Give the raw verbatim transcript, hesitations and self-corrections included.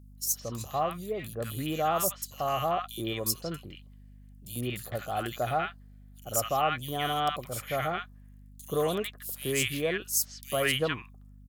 सम्भाव्यगभीरावस्थाः एवं सन्ति: दीर्घकालिकः रसाज्ञानापकर्षः, chronic facial spasm,